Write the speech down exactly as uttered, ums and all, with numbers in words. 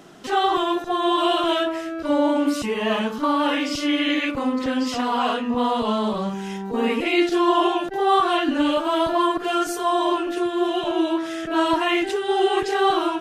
召唤，同学还是共振山盟，会中欢乐讴歌颂主，来主张